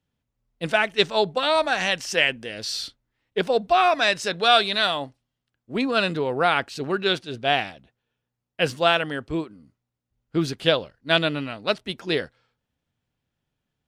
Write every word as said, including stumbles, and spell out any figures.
In fact, if Obama had said this, if Obama had said, well, you know, we went into Iraq, so we're just as bad as Vladimir Putin, who's a killer. No, no, no, no. Let's be clear.